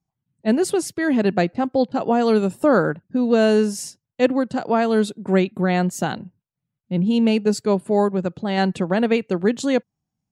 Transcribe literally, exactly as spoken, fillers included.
And this was spearheaded by Temple Tutwiler the third, who was Edward Tutwiler's great-grandson. And he made this go forward with a plan to renovate the Ridgely